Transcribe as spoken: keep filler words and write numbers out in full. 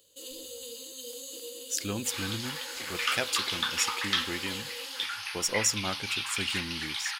Sloan's liniment, with capsicum as a key ingredient, was also marketed for human use.